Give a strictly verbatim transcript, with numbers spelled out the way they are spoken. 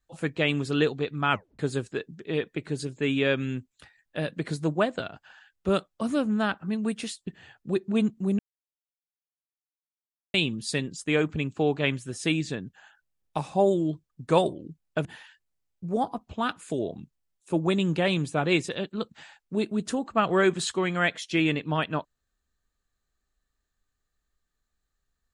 Watford game was a little bit mad because of the because of the um, uh, because of the weather. But other than that, I mean, we just we we we're not team since the opening four games of the season. A whole goal of what a platform for winning games that is. Uh, look, we we talk about we're overscoring our X G and it might not.